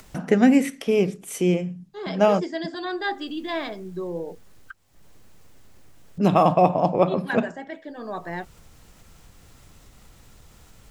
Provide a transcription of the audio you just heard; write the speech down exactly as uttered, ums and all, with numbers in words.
Ma che scherzi? Eh, No, questi se ne sono andati ridendo. no, Oh, guarda, vabbè. sai perché non ho aperto?